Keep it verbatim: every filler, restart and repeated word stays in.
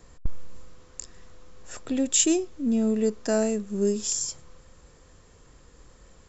включи не улетай ввысь